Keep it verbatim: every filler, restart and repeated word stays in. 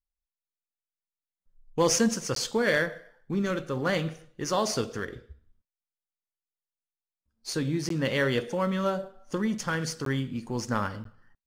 Well, since it's a square, we know that the length is also three. So using the area formula, three times three equals nine.